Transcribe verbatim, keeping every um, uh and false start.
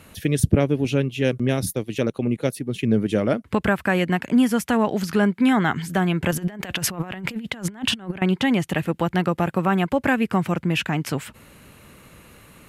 załatwienie sprawy w Urzędzie Miasta w Wydziale Komunikacji bądź innym wydziale. Poprawka jednak nie została uwzględniona. Zdaniem prezydenta Czesława Rękiewicza znaczne ograniczenie strefy płatnego parkowania poprawi komfort mieszkańców.